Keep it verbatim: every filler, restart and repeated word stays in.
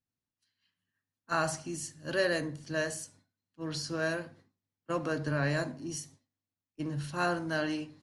As his relentless pursuer, Robert Ryan is infernally